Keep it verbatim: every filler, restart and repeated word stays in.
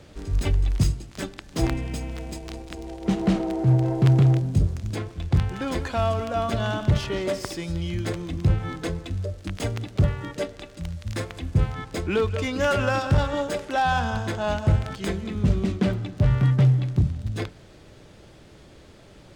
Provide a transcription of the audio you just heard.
Look how long I'm chasing you, looking a love like you.